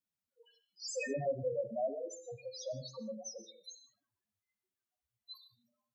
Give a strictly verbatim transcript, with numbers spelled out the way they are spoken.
sean gobernados por personas como nosotros.